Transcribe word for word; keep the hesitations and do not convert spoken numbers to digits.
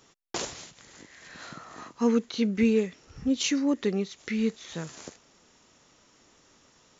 а вот тебе ничего то не спится